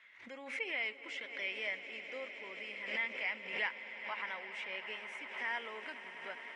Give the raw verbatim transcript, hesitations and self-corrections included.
duruufihii ay ku shaqeeyeen iyo doorkoodii hanaanka amniga waxana uu sheegay in si taa looga gudbo